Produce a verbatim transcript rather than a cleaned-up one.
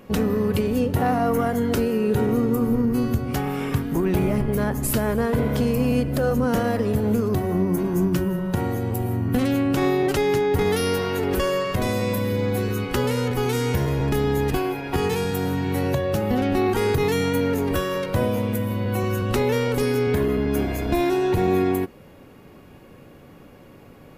Di awan biru bulian nak sanang kita merindu.